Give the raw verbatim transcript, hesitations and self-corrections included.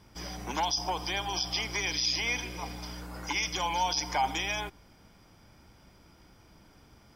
Nós podemos divergir ideologicamente.